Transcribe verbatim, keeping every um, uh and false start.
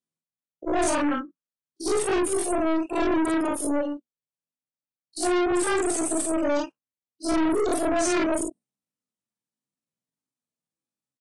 Уважаемая, есть французские рекомендации. Je me concentre sur ce sourire. Je me dis que c'est déjà un petit